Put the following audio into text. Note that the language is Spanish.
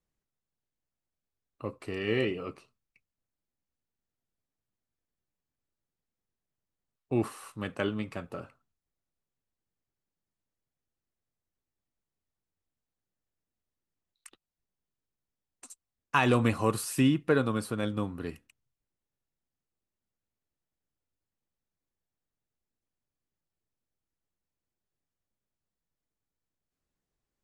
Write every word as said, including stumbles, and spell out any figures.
Ok, ok. Uf, metal me encanta. A lo mejor sí, pero no me suena el nombre.